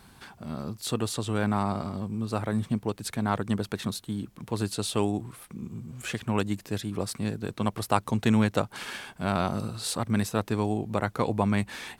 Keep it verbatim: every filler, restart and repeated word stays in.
co dosazuje na zahraničně politické národně bezpečnostní pozice, jsou všechno lidi, kteří vlastně, je to naprostá kontinuita s administrativou Baracka Obamy.